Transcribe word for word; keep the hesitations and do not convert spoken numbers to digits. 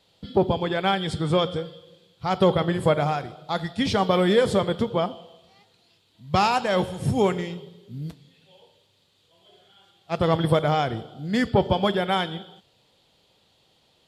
ipo pamoja nanyi siku zote hata ukamilifu wa dahari. Hakikisho ambalo Yesu ametupa baada ya ufufuo ni hata ukamilifu wa dahari. Nipo pamoja nanyi